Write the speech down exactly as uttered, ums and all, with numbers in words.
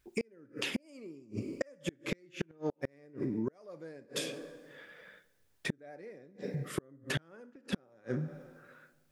entertaining, educational, and relevant. To that end, from time to time,